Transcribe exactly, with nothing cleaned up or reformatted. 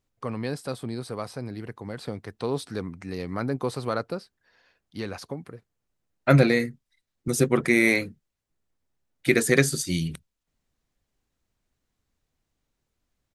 economía de Estados Unidos se basa en el libre comercio, en que todos le, le manden cosas baratas y él las compre. Ándale, no sé por qué quiere hacer eso si